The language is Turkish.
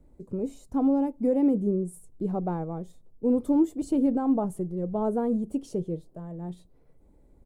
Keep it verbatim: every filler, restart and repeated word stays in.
çıkmış. Tam olarak göremediğimiz bir haber var. Unutulmuş bir şehirden bahsediliyor. Bazen yitik şehir derler.